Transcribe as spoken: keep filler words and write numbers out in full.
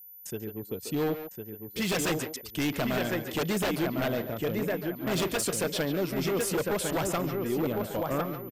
ces réseaux sociaux. Puis j'essaie d'expliquer comment qu'il y a des adultes mal intentionnés. Mais j'étais sur cette chaîne-là, je vous jure, s'il n'y a pas soixante vidéos, il y en a pas un